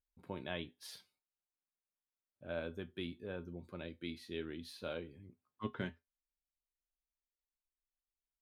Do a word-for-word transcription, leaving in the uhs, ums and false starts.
one point eight. Uh, the B, uh, the one point eight B series. So okay.